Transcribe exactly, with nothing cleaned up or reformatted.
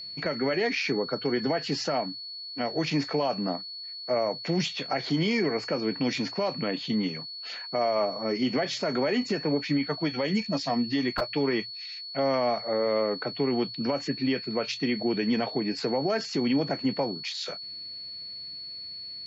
говорящего, который два часа очень складно, пусть ахинею рассказывает, но очень складную ахинею, и два часа говорить, это, в общем, никакой двойник, на самом деле, который, который вот двадцать лет и двадцать четыре года не находится во власти, у него так не получится.